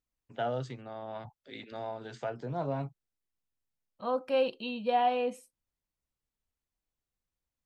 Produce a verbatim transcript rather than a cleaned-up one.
sentados y no, y no les falte nada. Ok, y ya es.